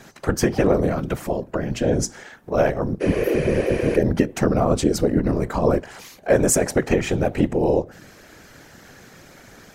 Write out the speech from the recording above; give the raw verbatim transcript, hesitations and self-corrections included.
particularly on default branches, like, or again, Git terminology is what you would normally call it, and this expectation that people